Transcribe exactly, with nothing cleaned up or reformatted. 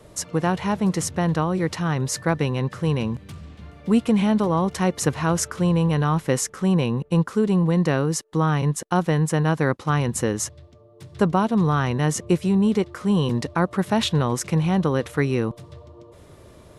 without having to spend all your time scrubbing and cleaning. We can handle all types of house cleaning and office cleaning, including windows, blinds, ovens and other appliances. The bottom line is, if you need it cleaned, our professionals can handle it for you.